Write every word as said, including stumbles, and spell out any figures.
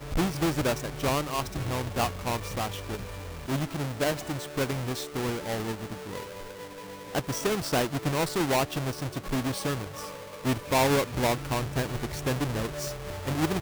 please visit us at john austin helm dot com slash give, where you can invest in spreading this story all over the globe. At the same site, you can also watch and listen to previous sermons, read follow-up blog content with extended notes, and even